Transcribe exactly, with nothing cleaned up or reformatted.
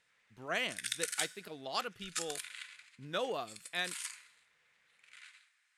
brands that I think a lot of people know of. And